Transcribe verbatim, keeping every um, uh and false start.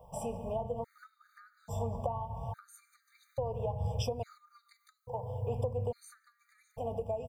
decir, mira, tenemos que consultar historia, yo me esto que te que no te caí